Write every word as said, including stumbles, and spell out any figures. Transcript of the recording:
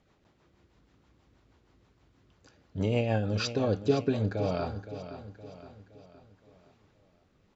не ну что тепленького